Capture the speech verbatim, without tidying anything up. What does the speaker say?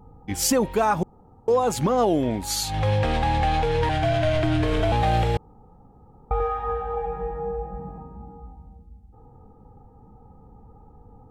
Seu carro em boas mãos.